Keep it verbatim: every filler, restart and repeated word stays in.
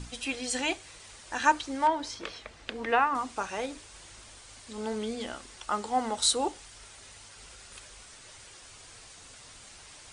J'utiliserai rapidement aussi. Ou là, hein, pareil, ils en ont mis un grand morceau.